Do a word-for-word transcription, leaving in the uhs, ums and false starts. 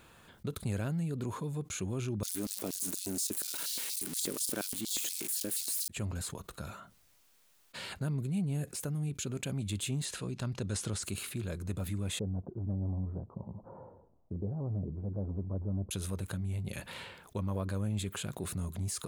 Dotknie rany i odruchowo przyłożył bawiący palec do języka, jakby chciała sprawdzić, czy jej krew jest ciągle słodka. Na mgnienie stanął jej przed oczami dzieciństwo i tamte beztroskie chwile, gdy bawiła się nad znajomą rzeką. Zbierała na jej brzegach wygładzone przez wodę kamienie, łamała gałęzie krzaków na ognisko